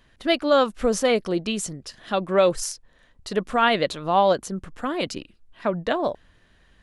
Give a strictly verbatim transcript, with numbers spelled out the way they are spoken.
To make love prosaically decent, how gross. To deprive it of all its impropriety, how dull.